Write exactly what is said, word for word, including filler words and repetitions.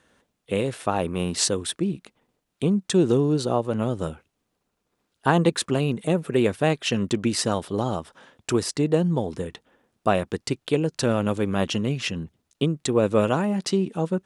if I may so speak, into those of another, and explain every affection to be self-love, twisted and moulded by a particular turn of imagination into a variety of